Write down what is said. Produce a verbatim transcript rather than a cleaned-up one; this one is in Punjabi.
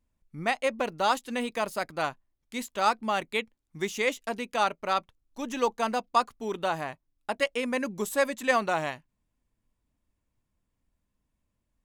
ਮੈਂ ਇਹ ਬਰਦਾਸ਼ਤ ਨਹੀਂ ਕਰ ਸਕਦਾ ਕਿ ਸਟਾਕ ਮਾਰਕੀਟ ਵਿਸ਼ੇਸ਼ ਅਧਿਕਾਰ ਪ੍ਰਾਪਤ ਕੁੱਝ ਲੋਕਾਂ ਦਾ ਪੱਖ ਪੂਰਦਾ ਹੈ ਅਤੇ ਇਹ ਮੈਨੂੰ ਗੁੱਸੇ ਵਿੱਚ ਲਿਆਉਂਦਾ ਹੈ।